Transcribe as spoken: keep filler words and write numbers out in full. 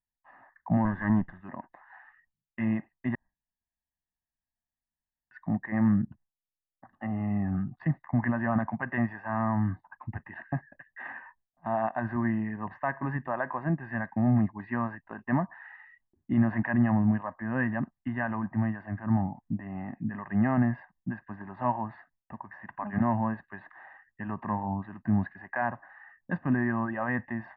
como doce añitos duró. Eh, ella es como que, mm, eh, sí, como que las llevan a competencias a, a competir, a, a subir obstáculos y toda la cosa, entonces era como muy juiciosa y todo el tema, y nos encariñamos muy rápido de ella, y ya lo último ella se enfermó de, de los riñones, después de los ojos, tocó extirparle un ojo, después el otro ojo se lo tuvimos que secar, después le dio diabetes,